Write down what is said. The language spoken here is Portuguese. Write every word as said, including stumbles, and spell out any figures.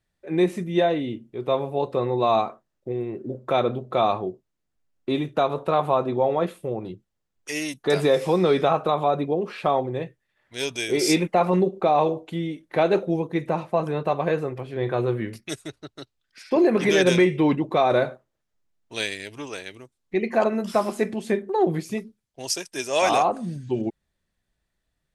Nesse dia aí, eu tava voltando lá com o cara do carro. Ele tava travado igual um iPhone. Quer Eita, dizer, iPhone não, ele tava travado igual um Xiaomi, né? meu E- Deus. Ele tava no carro que cada curva que ele tava fazendo, eu tava rezando pra chegar em casa vivo. Tu lembra Que que ele era doideira. meio doido, o cara? Lembro, lembro. Aquele cara não tava cem por cento não, vice. Com certeza. Olha, Tá doido.